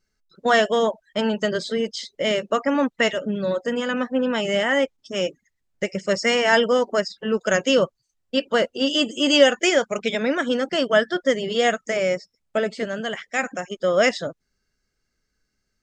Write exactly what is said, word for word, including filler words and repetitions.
juego en Nintendo Switch eh, Pokémon, pero no tenía la más mínima idea de que, de que fuese algo pues lucrativo y pues y, y, y divertido, porque yo me imagino que igual tú te diviertes coleccionando las cartas y todo eso.